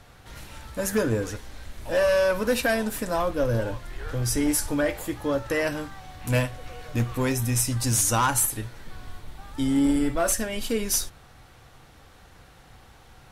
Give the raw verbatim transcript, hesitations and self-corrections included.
Mas beleza. É, vou deixar aí no final, galera, pra vocês como é que ficou a Terra, né? Depois desse desastre. E basicamente é isso.